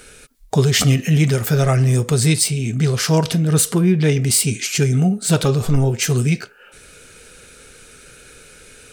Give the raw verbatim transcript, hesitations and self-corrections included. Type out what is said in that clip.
Колишній лідер федеральної опозиції Білл Шортен розповів для ей бі сі, що йому зателефонував чоловік,